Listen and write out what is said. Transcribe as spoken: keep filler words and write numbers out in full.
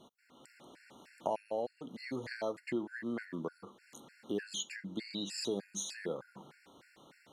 All you have to remember is to be sincere.